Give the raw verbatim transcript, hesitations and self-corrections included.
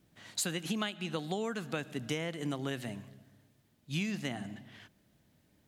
so that he might be the Lord of both the dead and the living. You then,